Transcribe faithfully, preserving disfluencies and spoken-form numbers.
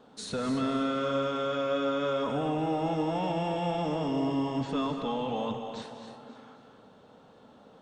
سماء فطرت